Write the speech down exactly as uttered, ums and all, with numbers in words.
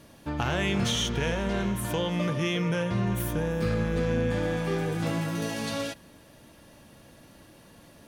Ein Stern vom Himmel fällt.